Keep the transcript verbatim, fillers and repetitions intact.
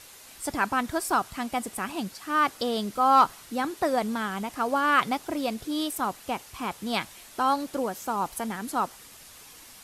สถาบันทดสอบทางการศึกษาแห่งชาติเองก็ย้ำเตือนมานะคะว่านักเรียนที่สอบแกทแพดเนี่ยต้องตรวจสอบสนามสอบ